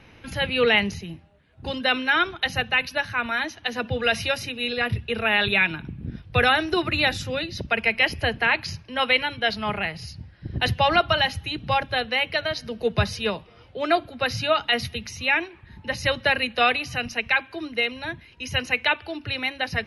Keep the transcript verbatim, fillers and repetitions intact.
La violència. Condemnem els atacs de Hamas a la població civil israeliana, però hem d'obrir els ulls perquè aquests atacs no venen des no res. El poble palestí porta dècades d'ocupació, una ocupació asfixiant del seu territori sense cap condemna i sense cap compliment de la